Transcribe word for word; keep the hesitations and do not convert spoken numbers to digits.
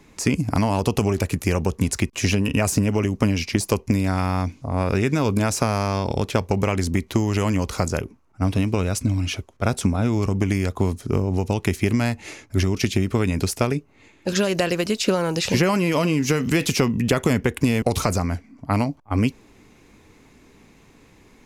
Áno, ale toto boli takí tí robotnícky, čiže asi neboli úplne že čistotní a, a jedného dňa sa odtiaľ pobrali z bytu, že oni odchádzajú. Nám to nebolo jasné, oni však prácu majú, robili ako vo veľkej firme, takže určite výpoveď nedostali. Takže aj dali vedieť, či len odešli? Že oni, oni, že viete čo, ďakujeme pekne, odchádzame, áno. A my